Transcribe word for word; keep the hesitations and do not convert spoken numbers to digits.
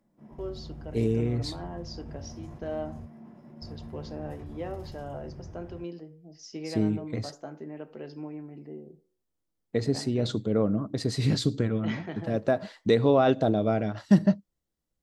Su carrito Eso. normal, su casita, su esposa y ya, o sea, es bastante humilde. Sigue Sí, ganando es, bastante dinero, pero es muy humilde ese la sí ya gente. superó, ¿no? Ese sí ya superó, ¿no? Ta- ta- Dejó alta la vara.